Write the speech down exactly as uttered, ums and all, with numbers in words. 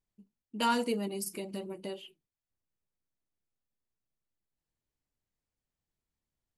डाल दी मैंने इसके अंदर मटर।